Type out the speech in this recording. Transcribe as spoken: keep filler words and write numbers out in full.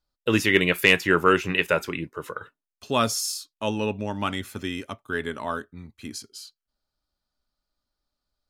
at least you're getting a fancier version if that's what you'd prefer. Plus a little more money for the upgraded art and pieces.